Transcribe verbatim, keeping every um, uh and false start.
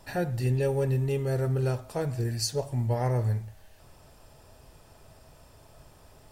Ḥaddin lawan-nni mi ara mlaqan deg leswaq n Waɛraben.